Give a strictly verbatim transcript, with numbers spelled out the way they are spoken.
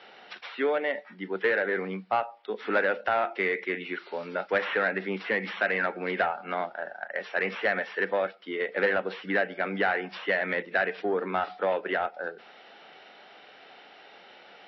di poter avere un impatto sulla realtà che, che li circonda. Può essere una definizione di stare in una comunità, no? Eh, stare insieme, essere forti e avere la possibilità di cambiare insieme, di dare forma propria. Eh.